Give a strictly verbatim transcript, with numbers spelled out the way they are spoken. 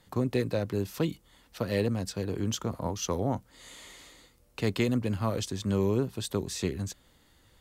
Kun den, der er blevet fri for alle materielle ønsker og sorger, kan gennem den højestes nåde forstå sjælens